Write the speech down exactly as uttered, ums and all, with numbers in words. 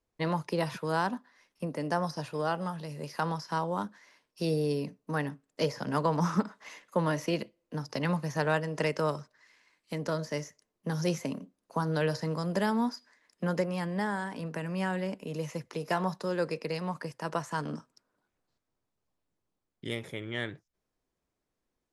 tenemos que ir a ayudar, intentamos ayudarnos, les dejamos agua y bueno, eso, ¿no? Como, como decir, nos tenemos que salvar entre todos. Entonces nos dicen, cuando los encontramos no tenían nada impermeable y les explicamos todo lo que creemos que está pasando. Bien, genial.